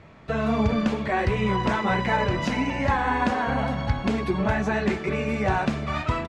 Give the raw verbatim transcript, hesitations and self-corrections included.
Um carinho pra marcar o dia, muito mais alegria.